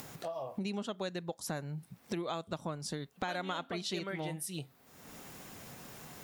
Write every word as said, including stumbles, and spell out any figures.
Oo. Hindi mo siya pwede buksan throughout the concert para ma-appreciate mo. Emergency.